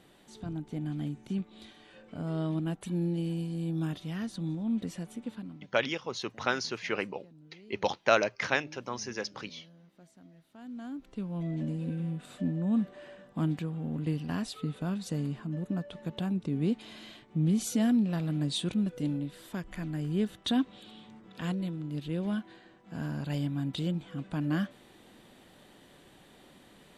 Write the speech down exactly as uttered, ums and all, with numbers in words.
sy fanantenana ity ao anatin'ny mariazy moa no resantsika fa Palire ce prince furibond et porta la crainte dans ses esprits. Fahasamihafana teo amin'ny finoana ho an'ireo lehilahy sy vehivavy izay hamorona tokantrano dia hoe misy a ny lalana zorona dia ny fakana hevitra any amin'ireo ray aman-dreny hampanahy.